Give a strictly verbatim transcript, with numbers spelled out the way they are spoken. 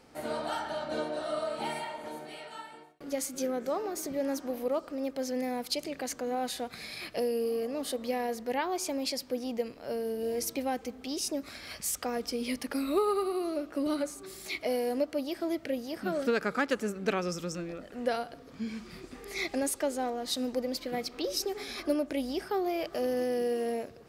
Я сиділа вдома, собі у нас був урок, мені подзвонила вчителька, сказала, що, ну, щоб я збиралася, ми зараз поїдемо співати пісню з Катєю. Я така, о, клас. Ми поїхали, приїхали. Хто така Катя, ти одразу зрозуміла? Так. Да. Вона сказала, що ми будемо співати пісню, ну, ми приїхали,